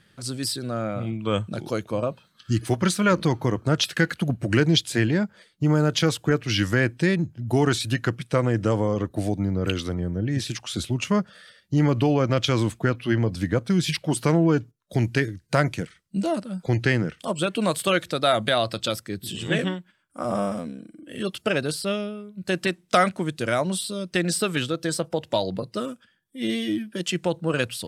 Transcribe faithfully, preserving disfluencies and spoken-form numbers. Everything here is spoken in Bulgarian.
Зависи на, да. на кой кораб. И какво представлява този кораб? Значи така, като го погледнеш целия, има една част, в която живеете, горе седи капитана и дава ръководни нареждания, нали? И всичко се случва. Има долу една част, в която има двигател и всичко останало е конте... танкер. Да, да. Контейнер. Обзето надстройката, да, бялата част, където си живеем. Mm-hmm. А, и отпреде са те, те танковите реално са, те не се виждат, те са под палубата и вече и под морето са.